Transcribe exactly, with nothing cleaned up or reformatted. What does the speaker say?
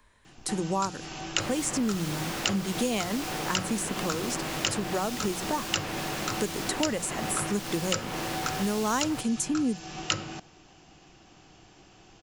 to the water, placed him in the mud, and began, as he supposed, to rub his back. But the tortoise had slipped away, and the lion continued